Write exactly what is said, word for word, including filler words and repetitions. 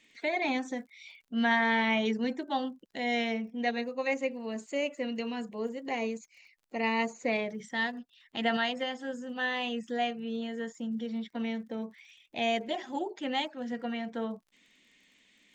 Diferença. Mas muito bom. É, ainda bem que eu conversei com você, que você me deu umas boas ideias para série, sabe? Ainda mais essas mais levinhas, assim, que a gente comentou. É, The Hook, né, que você comentou.